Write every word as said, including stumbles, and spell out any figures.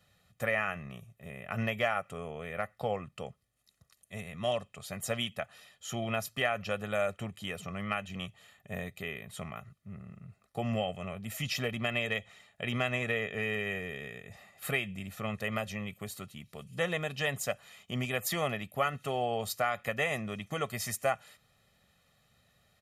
tre anni, eh, annegato e raccolto, eh, morto senza vita su una spiaggia della Turchia. Sono immagini eh, che insomma mh, commuovono. È difficile rimanere, rimanere eh, freddi di fronte a immagini di questo tipo. Dell'emergenza immigrazione, di quanto sta accadendo, di quello che si sta